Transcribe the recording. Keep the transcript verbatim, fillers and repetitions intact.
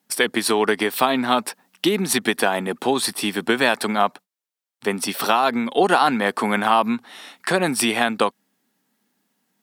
die Episode gefallen hat, geben Sie bitte eine positive Bewertung ab. Wenn Sie Fragen oder Anmerkungen haben, können Sie Herrn Doktor